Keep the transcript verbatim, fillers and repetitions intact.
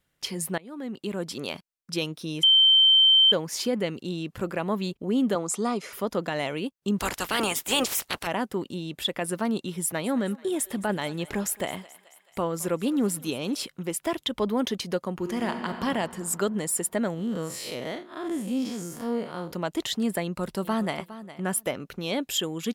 znajomym i rodzinie. Dzięki Windows siedem i programowi Windows Live Photo Gallery importowanie zdjęć z aparatu i przekazywanie ich znajomym jest banalnie proste. Po zrobieniu zdjęć wystarczy podłączyć do komputera aparat zgodny z systemem Windows, a zdjęcia zostały automatycznie zaimportowane. Następnie przy użyciu